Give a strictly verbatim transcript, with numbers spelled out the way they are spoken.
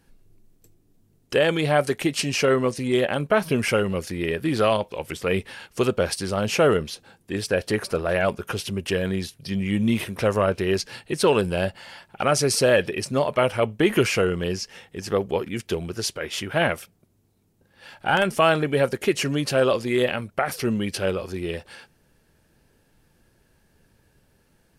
Then we have the Kitchen Showroom of the Year and Bathroom Showroom of the Year. These are, obviously, for the best design showrooms. The aesthetics, the layout, the customer journeys, the unique and clever ideas, it's all in there. And as I said, it's not about how big your showroom is, it's about what you've done with the space you have. And finally, we have the Kitchen Retailer of the Year and Bathroom Retailer of the Year.